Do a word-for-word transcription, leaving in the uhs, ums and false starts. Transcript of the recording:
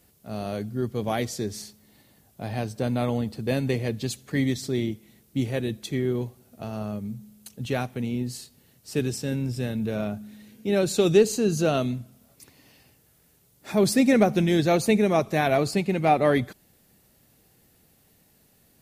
uh, group of ISIS uh, has done not only to them. They had just previously beheaded two um, Japanese citizens. And, uh, you know, so this is, um, I was thinking about the news. I was thinking about that. I was thinking about our